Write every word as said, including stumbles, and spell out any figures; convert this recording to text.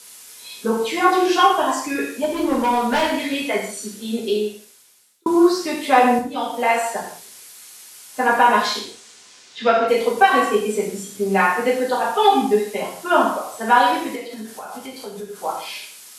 Donc tu es indulgent parce qu'il y a des moments, malgré ta discipline et tout ce que tu as mis en place, ça ne va pas marcher. Tu ne vas peut-être pas respecter cette discipline-là, peut-être que tu n'auras pas envie de le faire, peu importe. Ça va arriver peut-être une fois, peut-être deux fois.